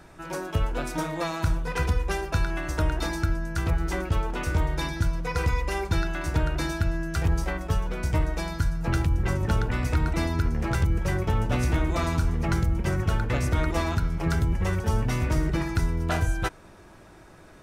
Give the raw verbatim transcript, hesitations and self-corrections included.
Passe me voir. Passe me voir. Passe me voir. Passe.